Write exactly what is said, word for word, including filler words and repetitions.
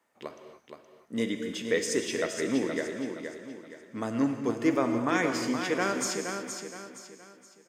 Nelle principesse c'era penuria, ma non poteva mai sincerarsi